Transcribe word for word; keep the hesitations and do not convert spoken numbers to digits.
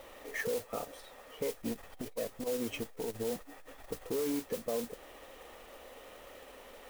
the showhouse. Happy he had knowledge of the story about